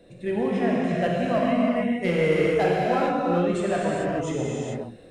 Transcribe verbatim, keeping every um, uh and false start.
distribuya equitativamente eh, tal cual lo dice la Constitución.